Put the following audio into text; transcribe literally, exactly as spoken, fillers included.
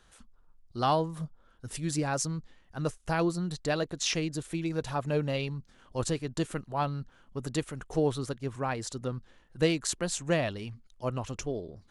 Love, enthusiasm, and the thousand delicate shades of feeling that have no name, or take a different one with the different causes that give rise to them, they express rarely or not at all.